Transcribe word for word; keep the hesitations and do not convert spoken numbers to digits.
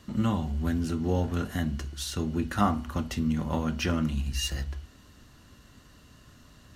know when the war will end, so we can't continue our journey, he said.